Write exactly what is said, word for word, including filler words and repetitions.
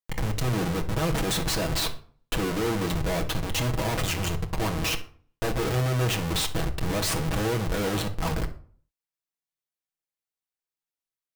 continued with doubtful success, till word was brought to the chief officers of the Cornish that their ammunition was spent to less than four barrels of powder.